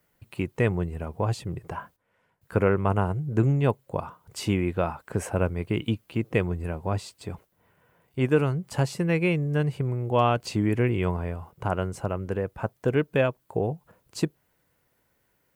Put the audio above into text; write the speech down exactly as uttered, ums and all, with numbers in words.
있기 때문이라고 하십니다. 그럴 만한 능력과 지위가 그 사람에게 있기 때문이라고 하시죠. 이들은 자신에게 있는 힘과 지위를 이용하여 다른 사람들의 밭들을 빼앗고 집